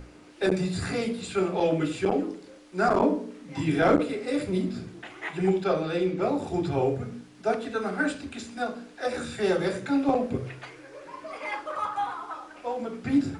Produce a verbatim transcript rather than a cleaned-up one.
En die scheetjes van ome John, nou, die ruik je echt niet. Je moet alleen wel goed hopen dat je dan hartstikke snel echt ver weg kan lopen. Ome Piet,